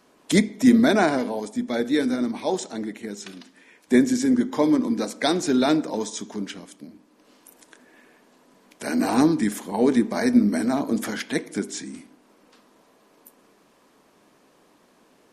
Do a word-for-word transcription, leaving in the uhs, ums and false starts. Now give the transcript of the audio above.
Gib die Männer heraus, die bei dir in deinem Haus angekehrt sind, denn sie sind gekommen, um das ganze Land auszukundschaften. Da nahm die Frau die beiden Männer und versteckte sie.